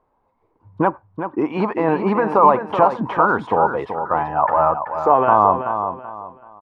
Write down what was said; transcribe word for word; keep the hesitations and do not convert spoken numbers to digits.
Nope, nope. Even, even, even so, like, Justin Turner stole a base for crying out loud. Saw that. Um, um,